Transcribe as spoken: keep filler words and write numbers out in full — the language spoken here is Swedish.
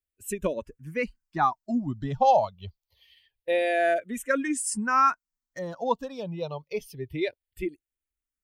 citat, väcka obehag. Eh, vi ska lyssna eh, återigen genom S V T till